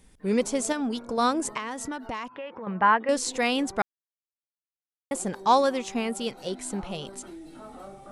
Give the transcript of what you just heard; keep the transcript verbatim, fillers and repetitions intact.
Rheumatism, weak lungs, asthma, backache, lumbago, strains, bronchitis, and all other transient aches and pains.